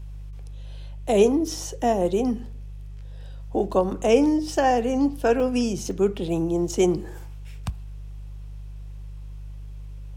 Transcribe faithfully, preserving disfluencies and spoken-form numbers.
Eins ærin. Hun kom eins ærin for å vise bort ringen sin.